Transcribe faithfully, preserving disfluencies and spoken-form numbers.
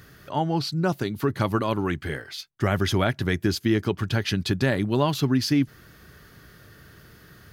Almost nothing for covered auto repairs. Drivers who activate this vehicle protection today will also receive